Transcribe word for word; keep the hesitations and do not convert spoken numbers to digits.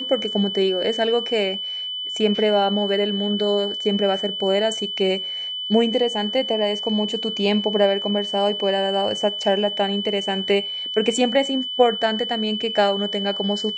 porque como te digo, es algo que siempre va a mover el mundo, siempre va a ser poder, así que muy interesante, te agradezco mucho tu tiempo por haber conversado y por haber dado esa charla tan interesante, porque siempre es importante también que cada uno tenga como sus